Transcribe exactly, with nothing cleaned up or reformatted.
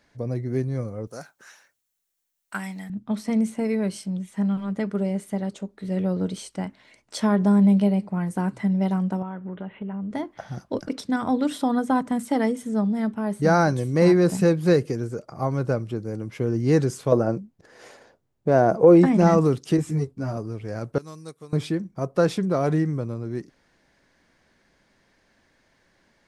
Bana güveniyor orada. Aynen. O seni seviyor şimdi. Sen ona de buraya sera çok güzel olur işte. Çardağa ne gerek var zaten veranda var burada filan de. O ikna olur sonra zaten serayı siz onunla yaparsınız iki Yani meyve saatte. sebze ekeriz Ahmet amca derim. Şöyle yeriz falan. Ya o ikna Aynen. olur. Kesin ikna olur ya. Ben onunla konuşayım. Hatta şimdi arayayım ben onu bir.